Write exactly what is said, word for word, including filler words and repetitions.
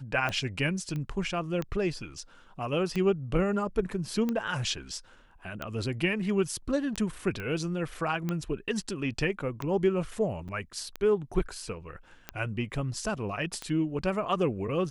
dash against and push out of their places. Others he would burn up and consume to ashes. And others again he would split into fritters, and their fragments would instantly take a globular form like spilled quicksilver, and become satellites to whatever other worlds